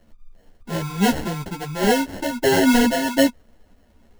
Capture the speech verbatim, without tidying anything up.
and listen to the voice of thy mother, the